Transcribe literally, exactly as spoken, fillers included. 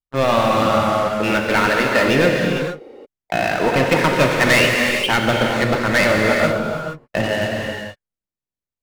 كنا في العالمين تقريبا، آه وكان في حفله حماقي، مش عارف انت بتحب حماقي ولا لا. آه